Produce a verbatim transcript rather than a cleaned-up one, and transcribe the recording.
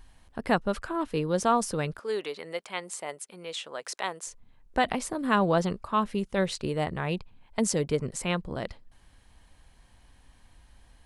A cup of coffee was also included in the ten cents initial expense, but I somehow wasn't coffee thirsty that night and so didn't sample it.